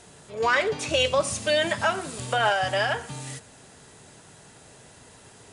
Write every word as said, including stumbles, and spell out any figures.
one tablespoon of butter,